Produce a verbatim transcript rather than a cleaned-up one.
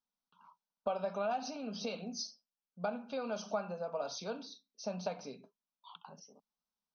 Per declarar-se innocents, van fer unes quantes apel·lacions sense èxit.